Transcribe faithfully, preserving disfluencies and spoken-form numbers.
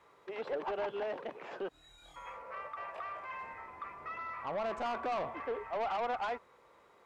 I want a taco. I want, I want a ice.